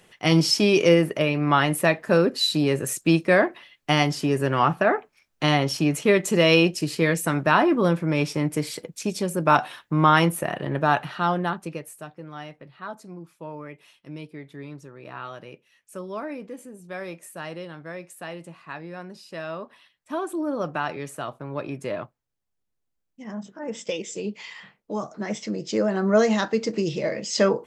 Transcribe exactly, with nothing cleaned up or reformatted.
And she is a mindset coach. She is a speaker and she is an author. And she is here today to share some valuable information to sh- teach us about mindset and about how not to get stuck in life and how to move forward and make your dreams a reality. So Lori, this is very exciting. I'm very excited to have you on the show. Tell us a little about yourself and what you do. Yeah, hi, Stacy. Well, nice to meet you. And I'm really happy to be here. So